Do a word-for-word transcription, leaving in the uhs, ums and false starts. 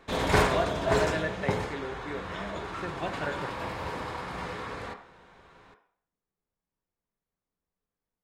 बहुत अलग अलग टाइप के लोग भी होते हैं, उससे बहुत फर्क पड़ता है।